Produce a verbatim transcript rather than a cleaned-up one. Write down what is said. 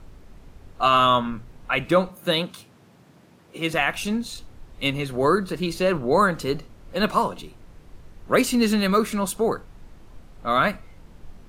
Um, I don't think his actions and his words that he said warranted an apology. Racing is an emotional sport. All right?